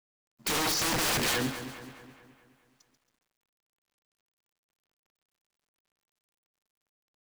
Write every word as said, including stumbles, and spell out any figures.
Can you say that again?